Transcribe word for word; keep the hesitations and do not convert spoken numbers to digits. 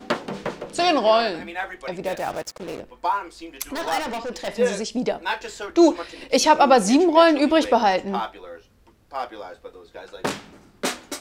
Zu den Rollen, erwidert der Arbeitskollege. Nach einer Woche treffen sie sich wieder. Du, ich habe aber sieben Rollen übrig behalten.